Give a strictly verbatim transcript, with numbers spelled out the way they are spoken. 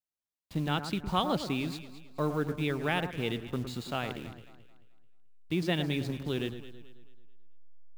to Nazi policies or were to be eradicated from society. These enemies included